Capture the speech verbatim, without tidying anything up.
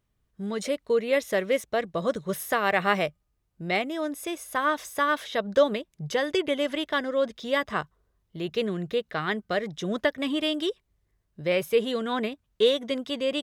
मुझे courier service पर बहुत गुस्सा आ रहा है। मैंने उनसे साफ साफ शब्दों में जल्दी डिलीवरी का अनुरोध किया था, लेकिन उनके कान पर जूं तक नहीं रेंगी। वैसे ही उन्होंने एक दिन की देरी